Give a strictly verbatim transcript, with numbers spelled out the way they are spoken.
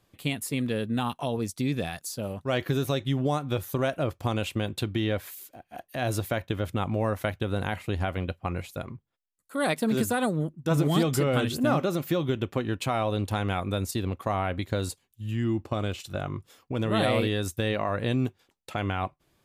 can't seem to not always do that. So right, because it's like you want the threat of punishment to be a f- as effective, if not more effective, than actually having to punish them. Correct. I mean, because I don't doesn't want feel good. to punish them. No, it doesn't feel good to put your child in timeout and then see them cry because you punished them. When the right. reality is they are in timeout